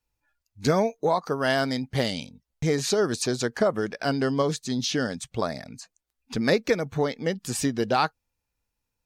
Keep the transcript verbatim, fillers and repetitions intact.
Don't walk around in pain. His services are covered under most insurance plans. To make an appointment to see the doctor,